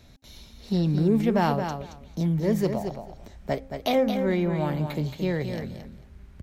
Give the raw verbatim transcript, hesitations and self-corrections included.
He moved about, invisible, but everyone could hear him.